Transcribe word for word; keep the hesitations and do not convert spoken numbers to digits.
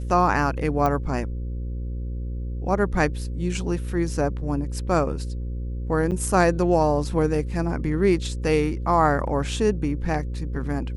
Thaw out a water pipe. Water pipes usually freeze up when exposed. Where inside the walls where they cannot be reached, they are or should be packed to prevent